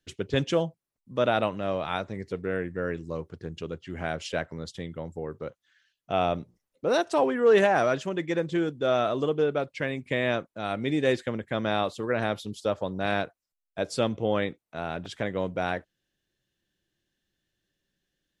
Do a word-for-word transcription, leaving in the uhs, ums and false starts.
potential, but I don't know. I think it's a very, very low potential that you have Shaq on this team going forward. But, um, but that's all we really have. I just wanted to get into the, a little bit about training camp. Uh, media day is coming to come out, so we're going to have some stuff on that at some point. Uh, just kind of going back